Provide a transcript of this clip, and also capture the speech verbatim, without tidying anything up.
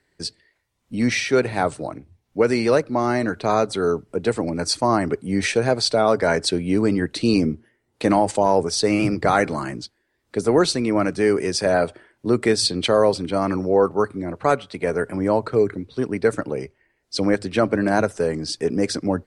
you should have one. Whether you like mine or Todd's or a different one, that's fine, but you should have a style guide so you and your team can all follow the same guidelines. Because the worst thing you want to do is have Lucas and Charles and John and Ward working on a project together, and we all code completely differently. So when we have to jump in and out of things, it makes it more